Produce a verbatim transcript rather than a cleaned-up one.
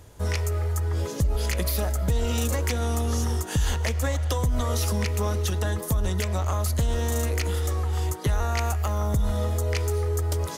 Ik zeg baby girl, ik weet donders goed wat je denkt van een jongen als ik. Ja, oh.